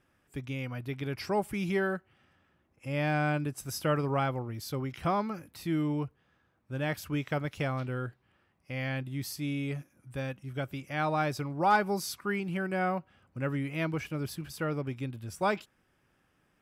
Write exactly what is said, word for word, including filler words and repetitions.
the game. I did get a trophy here, and it's the start of the rivalry. So we come to the next week on the calendar, and you see that you've got the allies and rivals screen here now. Whenever you ambush another superstar, they'll begin to dislike you.